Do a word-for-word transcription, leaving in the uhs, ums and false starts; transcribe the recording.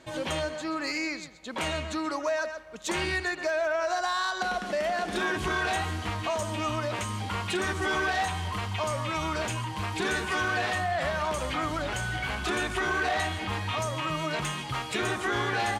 You've been to the east, you've been to the west, but she's the girl that I love best. Tutti frutti, oh Rudy, tutti frutti, oh Rudy, tutti frutti, oh Rudy, tutti frutti, oh Rudy, tutti frutti.